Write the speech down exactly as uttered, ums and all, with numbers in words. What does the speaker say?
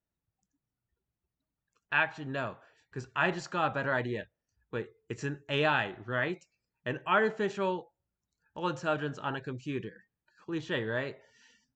Actually, no, because I just got a better idea. Wait, it's an A I, right? An artificial intelligence on a computer. Cliche, right?